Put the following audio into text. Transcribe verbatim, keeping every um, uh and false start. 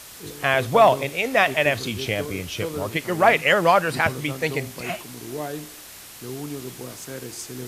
as well. And in that N F C Championship market, you're right, Aaron Rodgers has to be thinking,